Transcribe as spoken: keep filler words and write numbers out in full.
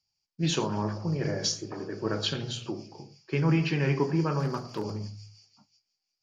Vi sono alcuni resti delle decorazioni in stucco che in origine ricoprivano i mattoni.